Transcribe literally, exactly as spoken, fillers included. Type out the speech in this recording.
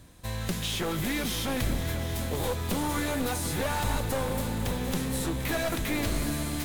Що віршик готує на свято цукерки